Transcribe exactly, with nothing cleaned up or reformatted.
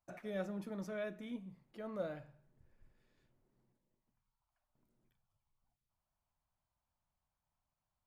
Que hace mucho que no sabía de ti. ¿Qué onda?